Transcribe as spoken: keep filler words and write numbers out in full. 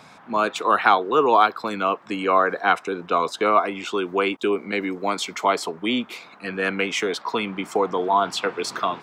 much or how little I clean up the yard after the dogs go. I usually wait, do it maybe once or twice a week, and then make sure it's clean before the lawn service comes.